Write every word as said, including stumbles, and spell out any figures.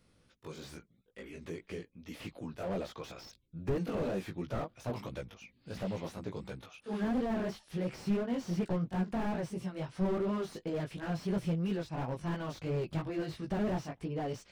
pues es evidente que dificultaba las cosas. Dentro de la dificultad estamos contentos, estamos bastante contentos. Una de las reflexiones es que con tanta restricción de aforos, eh, al final han sido cien mil los zaragozanos que, que han podido disfrutar de las actividades.